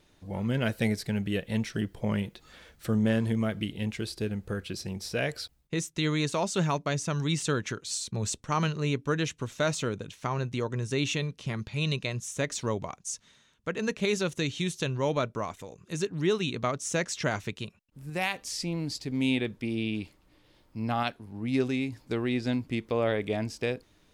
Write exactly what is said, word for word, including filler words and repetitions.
woman. I think it's going to be an entry point for men who might be interested in purchasing sex. His theory is also held by some researchers, most prominently a British professor that founded the organization Campaign Against Sex Robots. But in the case of the Houston robot brothel, is it really about sex trafficking? That seems to me to be not really the reason people are against it.